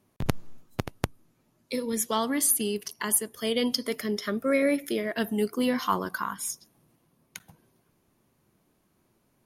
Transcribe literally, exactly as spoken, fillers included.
It was well received as it played into the contemporary fear of nuclear holocaust.